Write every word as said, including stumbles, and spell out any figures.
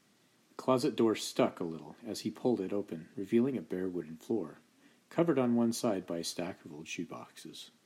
The closet door stuck a little as he pulled it open, revealing a bare wooden floor, covered on one side by a stack of old shoeboxes.